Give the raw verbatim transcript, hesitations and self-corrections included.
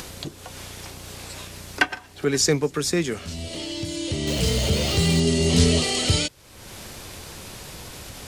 It's a really simple procedure.